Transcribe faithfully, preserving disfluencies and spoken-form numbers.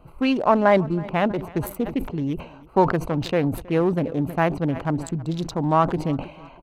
free online bootcamp. It's specifically focused on sharing skills and insights when it comes to digital marketing.